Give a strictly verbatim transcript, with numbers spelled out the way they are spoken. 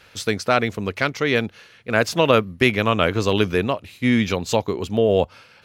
thing starting from the country. And, you know, it's not a big, and I know because I live there, not huge on soccer. It was more